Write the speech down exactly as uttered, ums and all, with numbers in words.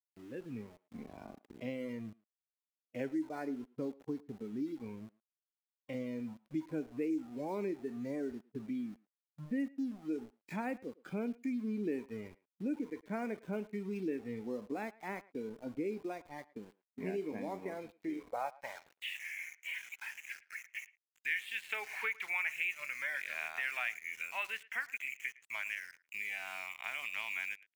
living in. Yeah. And everybody was so quick to believe him. And because they wanted the narrative to be, this is the type of country we live in. Look at the kind of country we live in, where a black actor, a gay black actor, yeah, can't even walk down the street and buy a sandwich. They're just so quick to want to hate on America. Yeah, they're like, oh, this perfectly fits my narrative. Yeah, I don't know, man. It's